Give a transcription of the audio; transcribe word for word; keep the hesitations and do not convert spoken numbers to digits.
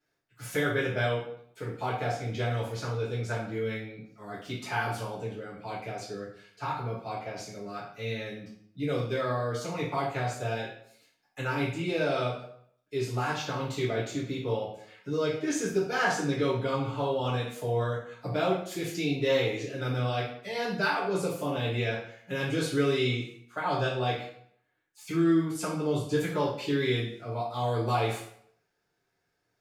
a fair bit about sort of podcasting in general for some of the things I'm doing, or I keep tabs on all the things around podcasting or talk about podcasting a lot. And, you know, there are so many podcasts that an idea is latched onto by two people and they're like, this is the best. And they go gung ho on it for about fifteen days. And then they're like, and that was a fun idea. And I'm just really proud that like through some of the most difficult period of our life,